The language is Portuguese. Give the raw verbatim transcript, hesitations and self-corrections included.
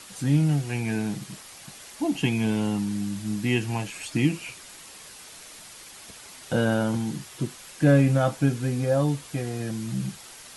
Sim, vinha. Pronto, em hum, dias mais festivos. Hum, toquei na A P V L, que é hum,